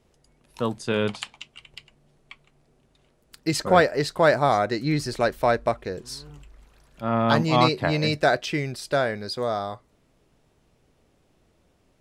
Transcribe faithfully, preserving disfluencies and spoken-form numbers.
filtered. It's quite it's quite hard. It uses like five buckets. Um, and you okay. need you need that attuned stone as well.